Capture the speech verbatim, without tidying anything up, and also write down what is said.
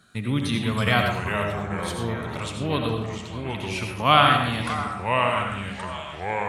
И люди говорят, говорят, свой опыт развода, опыт выживания,